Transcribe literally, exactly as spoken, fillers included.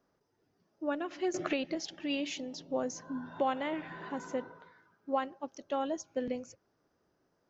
One of his greatest creations was Bonner Hassett, one of the tallest buildings.